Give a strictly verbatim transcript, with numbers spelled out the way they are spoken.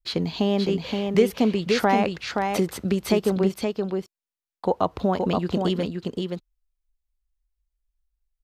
handy. handy. This can be this tracked, can be tracked to be taken with taken with appointment. You can even you can even